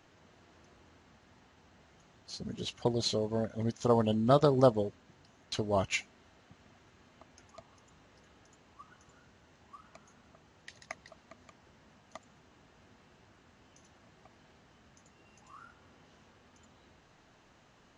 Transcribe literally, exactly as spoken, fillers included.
So let me just pull this over and let me throw in another level to watch.